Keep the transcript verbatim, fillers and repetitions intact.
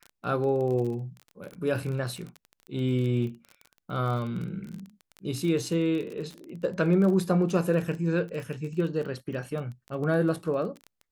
hago, voy al gimnasio. Y, um, y sí, ese es, también me gusta mucho hacer ejercicios, ejercicios de respiración. ¿Alguna vez lo has probado?